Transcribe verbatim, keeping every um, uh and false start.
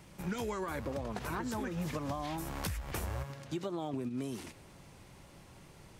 know where I belong. I know where you belong. You belong with me.